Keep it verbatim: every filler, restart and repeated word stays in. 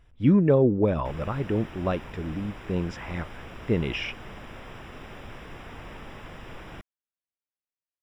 You know well that I don't like to leave things half-finished.